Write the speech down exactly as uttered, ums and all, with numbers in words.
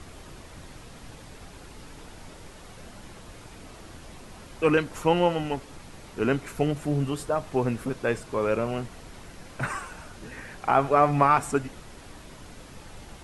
Eu lembro que foi uma, uma- eu lembro que foi um furdunço da porra na frente da escola. Era uma, a, a massa de